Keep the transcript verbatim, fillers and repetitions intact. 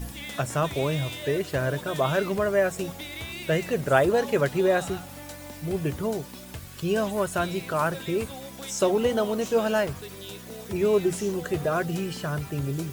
असां पोएं हफ़्ते शहर खां ॿाहिरि घुमण वियासीं त हिक ड्राइवर खे वठी वियासीं। मूं ॾिठो कीअं हू असांजी कार खे सवले नमूने पियो हलाए। इहो ॾिसी मूंखे ॾाढी शांती मिली।